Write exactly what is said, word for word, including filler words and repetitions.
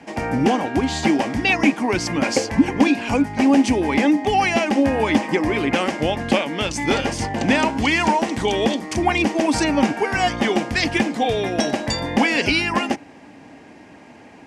Want to wish you a Merry Christmas. We hope you enjoy, and boy oh boy, you really don't want to miss this. Now we're on call twenty-four seven. We're at your beck and call. We're here and